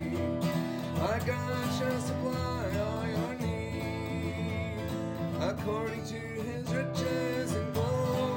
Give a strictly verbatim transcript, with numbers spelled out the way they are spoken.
My God shall supply all your needs according to his riches and glory.